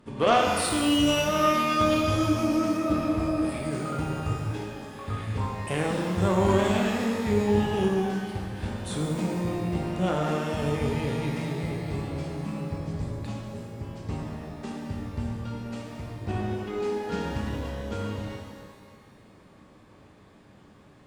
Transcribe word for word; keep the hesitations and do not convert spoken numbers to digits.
But to love you and the way you look tonight,